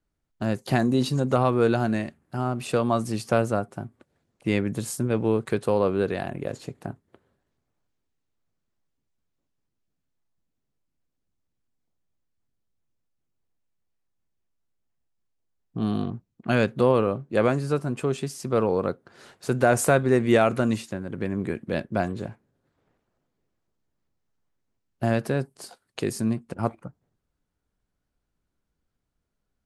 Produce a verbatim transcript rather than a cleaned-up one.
Evet, kendi içinde daha böyle hani ha bir şey olmaz dijital zaten diyebilirsin ve bu kötü olabilir yani gerçekten. Hmm. Evet, doğru. Ya bence zaten çoğu şey siber olarak. Mesela dersler bile V R'dan işlenir benim gö- be- bence. Evet, evet, kesinlikle. Hatta